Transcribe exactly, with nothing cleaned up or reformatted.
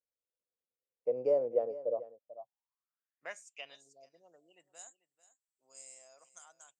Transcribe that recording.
كان جامد يعني الصراحة. بس كان المقدمة ليلت بقى ورحنا قعدنا على